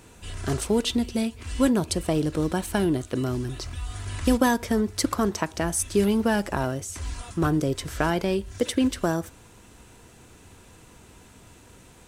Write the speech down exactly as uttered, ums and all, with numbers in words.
Unfortunately, we're not available by phone at the moment. You're welcome to contact us during work hours, Monday to Friday between twelve